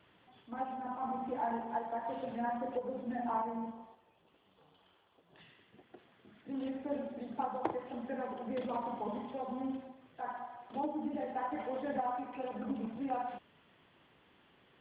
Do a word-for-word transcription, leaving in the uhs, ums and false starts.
mať na pamäti aj, aj takéto nejaké podobné aj pri niektorých prípadoch, keď som teraz uviedla tú požičovňu, tak môžu byť aj také požiadavky, ktoré budú vyplývať